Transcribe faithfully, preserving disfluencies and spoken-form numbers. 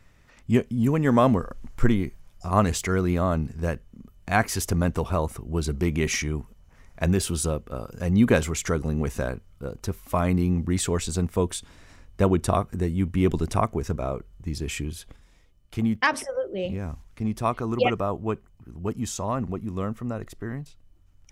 You, you and your mom were pretty honest early on that access to mental health was a big issue, and this was a, uh, and you guys were struggling with that, uh, to finding resources and folks that would talk, that you'd be able to talk with about these issues. Can you? Absolutely. Yeah. Can you talk a little yeah. bit about what, what you saw and what you learned from that experience?